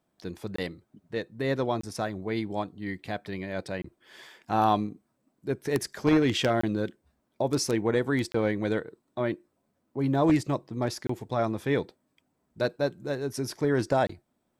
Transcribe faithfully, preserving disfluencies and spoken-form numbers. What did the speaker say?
than for them. They're, they're the ones that are saying, we want you captaining our team. Um, it, it's clearly shown that obviously whatever he's doing, whether, I mean, we know he's not the most skillful player on the field. That that that's as clear as day.